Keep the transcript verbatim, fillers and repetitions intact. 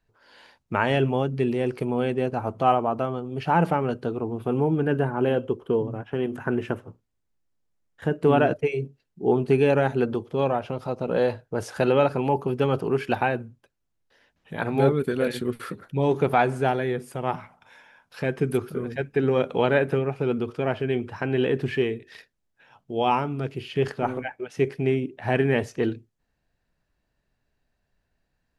معايا المواد اللي هي الكيماوية ديت احطها على بعضها، مش عارف اعمل التجربة. فالمهم نده عليا الدكتور عشان يمتحني شفوي. خدت مم. ورقتي وقمت جاي رايح للدكتور عشان خاطر ايه، بس خلي بالك الموقف ده ما تقولوش لحد. يعني لا ما موقف تقلقش. موقف عزيز عليا الصراحة. خدت الدكتور، اه. خدت الو- ورقتي ورحت للدكتور عشان يمتحني، لقيته شيخ. وعمك الشيخ راح اه. رايح ماسكني هاريني أسئلة.